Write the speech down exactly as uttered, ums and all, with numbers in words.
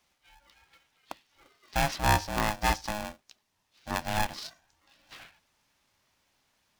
This was my destiny for years.